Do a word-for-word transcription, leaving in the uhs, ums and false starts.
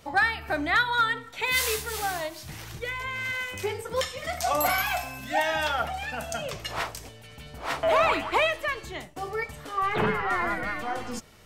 All right, from now on, candy for lunch. Yay! Principal Judith, oh, yeah! Hey, pay attention! But we're tired.